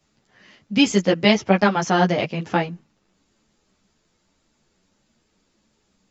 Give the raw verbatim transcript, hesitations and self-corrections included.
This is the best Prata Masala that I can find.